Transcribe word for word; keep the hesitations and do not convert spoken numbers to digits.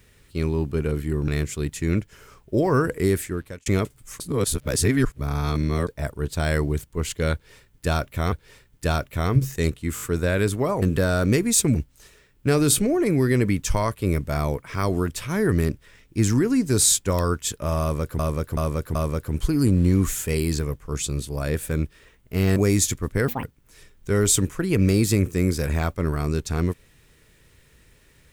a little bit of your Financially Tuned, or if you're catching up by Xavier um, at retire with pushka dot com. Dot com. Thank you for that as well. And uh, maybe some. Now, this morning, we're going to be talking about how retirement is really the start of a, of a, of a, of a completely new phase of a person's life and, and ways to prepare for it. There are some pretty amazing things that happen around the time of